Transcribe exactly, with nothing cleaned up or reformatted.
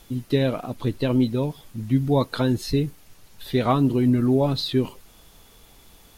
Iter après Thermidor, Dubois-Crancé fait rendre une loi sur